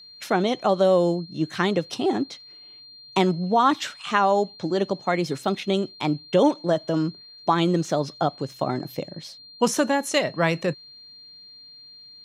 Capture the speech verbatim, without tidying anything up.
from it, although you kind of can't, and watch how political parties are functioning and don't let them bind themselves up with foreign affairs. Well, so that's it, right? That